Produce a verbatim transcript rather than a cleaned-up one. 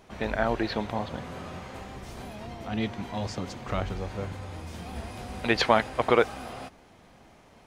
Fucking Audi's gone past me. I need all sorts of crashes off there. I need swag, I've got it.